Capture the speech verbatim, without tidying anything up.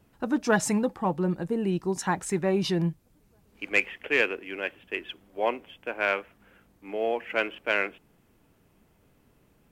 of addressing the problem of illegal tax evasion. He makes clear that the United States wants to have more transparency